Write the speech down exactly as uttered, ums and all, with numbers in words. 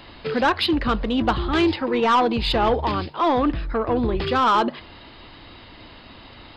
production company behind her reality show On OWN, Her Only Job,